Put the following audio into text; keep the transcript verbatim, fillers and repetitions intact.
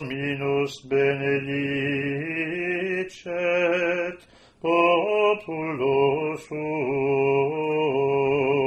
minus benedicet populus